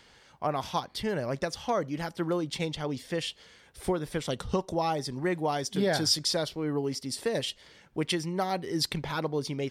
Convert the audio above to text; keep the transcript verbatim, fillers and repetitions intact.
on a hot tuna. Like, that's hard. You'd have to really change how we fish for the fish, like hook wise and rig wise, to, yeah. to successfully release these fish, which is not as compatible as you may